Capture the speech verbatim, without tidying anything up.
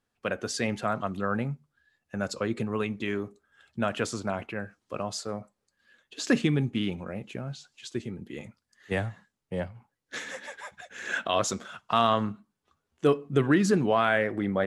but at the same time, I'm learning. And that's all you can really do, not just as an actor, but also just a human being, right, Josh? Just a human being. Yeah, yeah. Awesome. Um, the the reason why we might